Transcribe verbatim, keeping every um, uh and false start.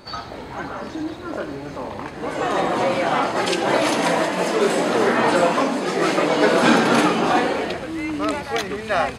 Ma non puoi eliminare.